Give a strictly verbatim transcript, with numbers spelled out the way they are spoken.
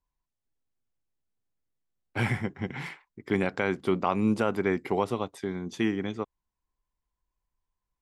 그 약간 좀 남자들의 교과서 같은 책이긴 해서